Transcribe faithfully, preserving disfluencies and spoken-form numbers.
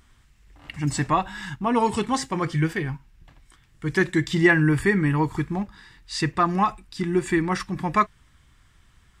Je ne sais pas. Moi, le recrutement, c'est pas moi qui le fais. Hein. Peut-être que Kylian le fait, mais le recrutement, c'est pas moi qui le fais. Moi, je comprends pas.